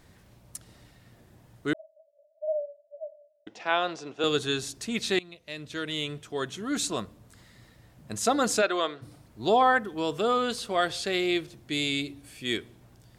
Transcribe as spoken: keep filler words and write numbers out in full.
We were towns and villages, teaching and journeying toward Jerusalem. And someone said to him, "Lord, will those who are saved be few?"